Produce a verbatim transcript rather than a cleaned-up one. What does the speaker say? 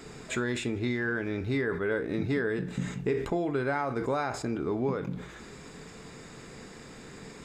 Restoration here and in here, but in here it, it pulled it out of the glass into the wood.